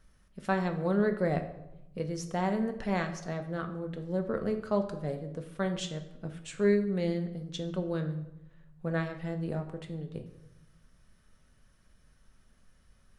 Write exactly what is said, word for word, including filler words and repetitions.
If I have one regret, it is that in the past I have not more deliberately cultivated the friendship of true men and gentle women when I have had the opportunity.